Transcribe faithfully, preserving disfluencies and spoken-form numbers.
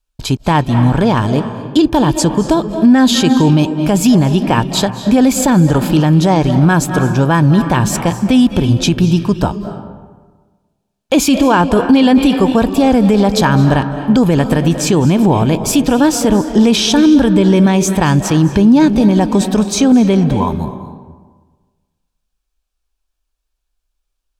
città di Monreale, il Palazzo Cutò nasce come casina di caccia di Alessandro Filangieri Mastro Giovanni Tasca dei Principi di Cutò. È situato nell'antico quartiere della Ciambra, dove la tradizione vuole si trovassero le chambre delle maestranze impegnate nella costruzione del Duomo.